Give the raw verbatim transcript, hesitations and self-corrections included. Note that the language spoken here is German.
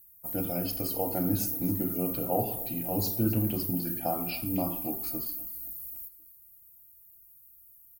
Bereich des Organisten gehörte auch die Ausbildung des musikalischen Nachwuchses.